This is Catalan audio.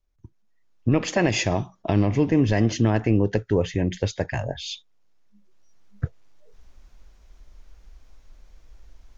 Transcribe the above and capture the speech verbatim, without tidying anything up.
No obstant això, en els últims anys no ha tingut actuacions destacades.